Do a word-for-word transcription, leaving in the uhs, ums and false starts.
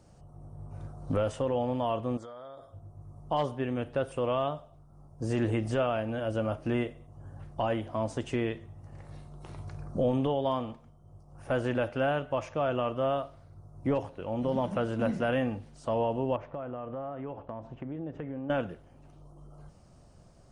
Və sonra onun ardınca az bir müddət sonra Zilhiccə ayını, əzəmətli ay, hansı ki onda olan fəzilətlər başqa aylarda yoxdur. Onda olan fəzilətlərin savabı başqa aylarda yoxdur, hansı ki bir neçə günlərdir.